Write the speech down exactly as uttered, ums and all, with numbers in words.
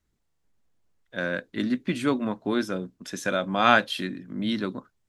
É, ele pediu alguma coisa, não sei se era mate, milho, alguma...